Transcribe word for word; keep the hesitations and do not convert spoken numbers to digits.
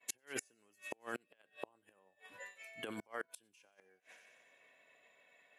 Harrison was born at Bonhill, Dunbartonshire.